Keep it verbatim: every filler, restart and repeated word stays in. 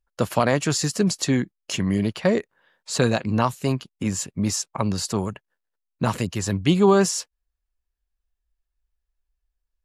the financial systems to communicate so that nothing is misunderstood. Nothing is ambiguous.